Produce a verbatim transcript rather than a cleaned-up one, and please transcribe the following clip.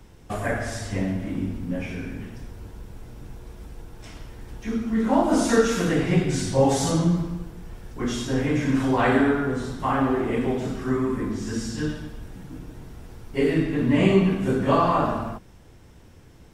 Effects can be measured. Do you recall the search for the Higgs boson, which the Hadron Collider was finally able to prove existed? It had been named the God